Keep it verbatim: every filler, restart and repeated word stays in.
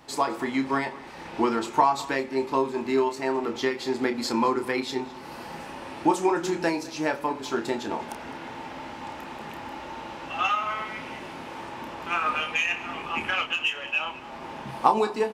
It's like for you, Brent, whether it's prospecting, closing deals, handling objections, maybe some motivation. What's one or two things that you have focus or attention on? Um, I don't know, man. I'm, I'm kind of busy right now. I'm with you.